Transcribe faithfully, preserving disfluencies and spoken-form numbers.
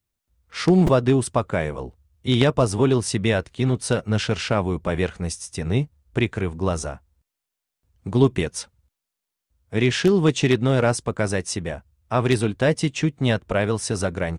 Шум воды успокаивал, и я позволил себе откинуться на шершавую поверхность стены, прикрыв глаза. Глупец. Решил в очередной раз показать себя, а в результате чуть не отправился за грань